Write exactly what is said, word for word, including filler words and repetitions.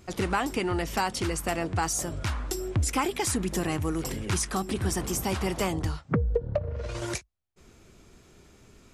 Altre banche non è facile stare al passo. Scarica subito Revolut e scopri cosa ti stai perdendo.